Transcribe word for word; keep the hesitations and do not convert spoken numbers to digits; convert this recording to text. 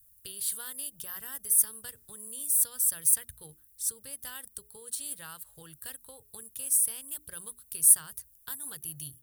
पेशवा ने ग्यारह दिसंबर उन्नीस सौ सड़सठ को सूबेदार तुकोजी राव होलकर को उनके सैन्य प्रमुख के साथ अनुमति दी।